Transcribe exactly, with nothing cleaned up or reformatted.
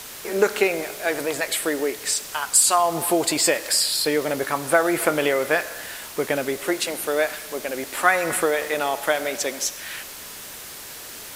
looking over these next three weeks at Psalm forty-six. So you're going to become very familiar with it. We're going to be preaching through it. We're going to be praying through it in our prayer meetings.